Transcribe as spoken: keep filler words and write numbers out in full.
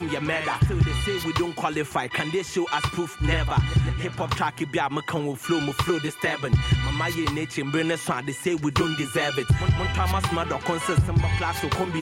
your murder. Still they say we don't qualify. Can they show us proof? Never. Hip hop track be a macan will flow, mo flow disturbing. Mama ye nature bring us on. They say we don't deserve it. One time I smell the concert, some class will come be.